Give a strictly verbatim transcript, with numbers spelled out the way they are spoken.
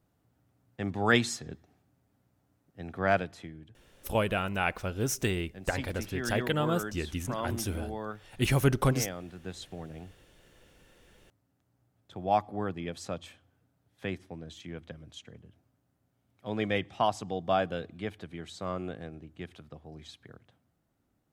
Embrace it in gratitude. Freude an der Aquaristik. Danke, dass du dir Zeit genommen hast, dir diesen anzuhören. Ich hoffe, du konntest to walk worthy of such faithfulness you have demonstrated, only made possible by the gift of your Son and the gift of the Holy Spirit.